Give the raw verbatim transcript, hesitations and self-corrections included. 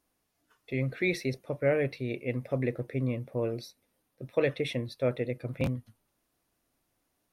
To increase his popularity in public opinion polls, the politician started a campaign.